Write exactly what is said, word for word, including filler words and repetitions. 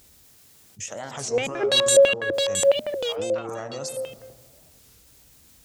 مش يعني حاسس اوفر يعني اصلا